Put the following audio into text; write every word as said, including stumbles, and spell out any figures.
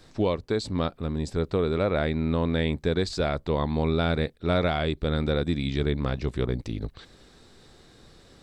Fuertes, ma l'amministratore della RAI non è interessato a mollare la RAI per andare a dirigere il Maggio fiorentino.